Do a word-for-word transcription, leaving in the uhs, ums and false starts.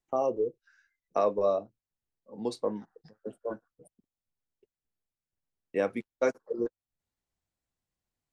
habe, aber muss man, ja, wie gesagt, also